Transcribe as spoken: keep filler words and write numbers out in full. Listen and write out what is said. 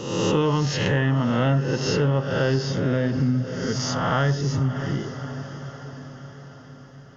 Once came and went its silver face laden with spices and tea.